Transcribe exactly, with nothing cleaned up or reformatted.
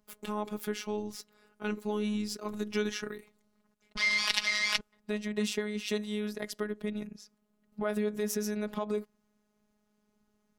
top officials and employees of the judiciary. The judiciary should use expert opinions, whether this is in the public